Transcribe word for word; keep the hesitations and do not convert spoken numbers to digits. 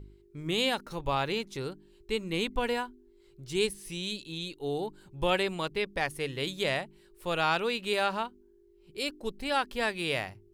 में अखबारें च ते नेईं पढ़ेआ जे सी ई ओ बड़े मते पैसे लेइयै फरार होई गेआ हा। एह् कु'त्थै आखेआ गेआ ऐ?